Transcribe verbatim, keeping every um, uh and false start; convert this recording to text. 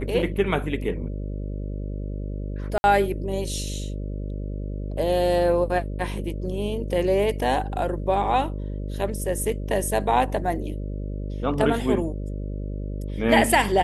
جبت لك ايه؟ كلمه هاتي لي كلمه. طيب ماشي. آه واحد اتنين تلاتة أربعة خمسة ستة سبعة تمانية. يا نهار تمن اسود. حروف. لا ماشي. سهلة.